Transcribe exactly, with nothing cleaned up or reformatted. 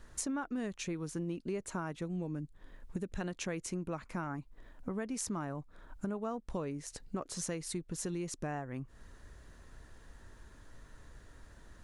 Sir Matt Murtry was a neatly attired young woman with a penetrating black eye, a ready smile, and a well-poised, not to say supercilious bearing.